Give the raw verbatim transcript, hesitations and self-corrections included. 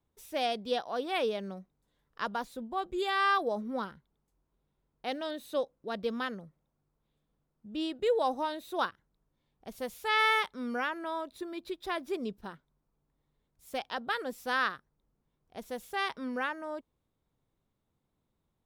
sɛ deɛ ɔyɛeɛ no, abasobɔ biara wɔ ho a, ɛno nso wɔde ma no. Biribi wɔ hɔ nso a, ɛsɛ sɛ mmara no tumi twitwa gye nnipa. Sɛ ɛba no saa a, ɛsɛ sɛ mmara no